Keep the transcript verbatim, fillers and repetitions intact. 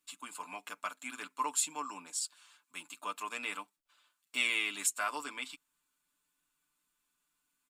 México informó que a partir del próximo lunes veinticuatro de enero, el Estado de México